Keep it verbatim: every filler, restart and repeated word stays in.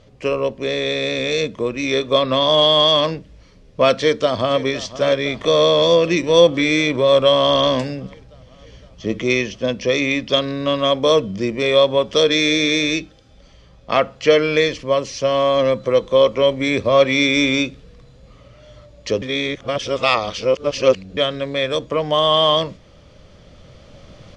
রূপে করিয়ে গণন পাছে তাহা বিস্তারি করিব বিবরণ। শ্রীকৃষ্ণ চৈতন্য নবদ্বীপে অবতরী আটচল্লিশ বৎসর প্রকট বিহরি। জন্মের প্রমাণ